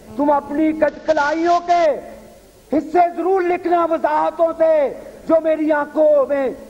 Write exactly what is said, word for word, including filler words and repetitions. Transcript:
तुम अपनी कचकलाइयों के हिस्से जरूर लिखना वजाहतों से जो मेरी आंखों में